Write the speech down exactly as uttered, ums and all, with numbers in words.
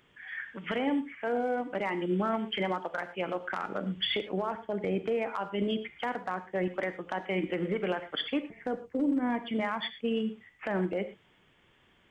Vrem să reanimăm cinematografia locală și o astfel de idee a venit, chiar dacă e cu rezultate imprevizibile la sfârșit, să pună cineaștii să învețe